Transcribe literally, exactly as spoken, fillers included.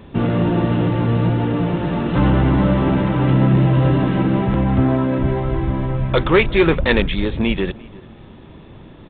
A great deal of energy is needed